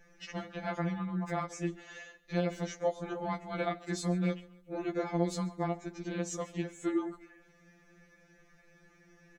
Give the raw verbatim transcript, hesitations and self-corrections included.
Schwanke herein, gab sie. Der versprochene Ort wurde abgesondert. Ohne Behausung wartete es auf die Erfüllung.